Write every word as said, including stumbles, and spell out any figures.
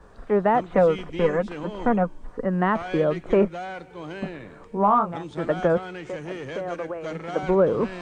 After that show of spirits, the turnips in that field chased long after the ghost had sailed away into the blue.